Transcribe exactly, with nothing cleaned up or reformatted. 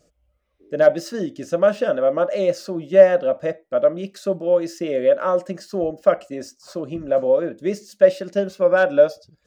den här besvikelsen man känner. Man är så jädra peppad. De gick så bra i serien. Allting såg faktiskt så himla bra ut. Visst, special teams var värdelöst.